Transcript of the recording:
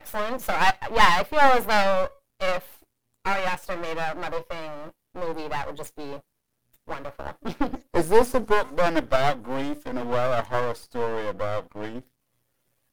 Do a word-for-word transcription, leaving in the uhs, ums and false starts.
excellent. So I, yeah, I feel as though if Ari Aster made a Mother Thing movie, that would just be wonderful. Is this a book then about grief in a way, a horror story about grief?